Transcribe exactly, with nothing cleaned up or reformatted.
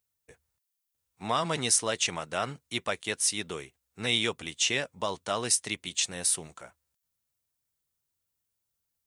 Мама несла чемодан и пакет с едой, на ее плече болталась тряпичная сумка.